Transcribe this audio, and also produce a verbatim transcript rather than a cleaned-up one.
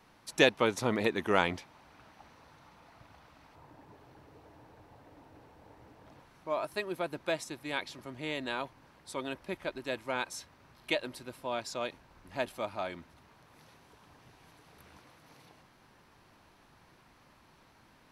It's dead by the time it hit the ground. Right, I think we've had the best of the action from here now, so I'm going to pick up the dead rats, get them to the fire site and head for home.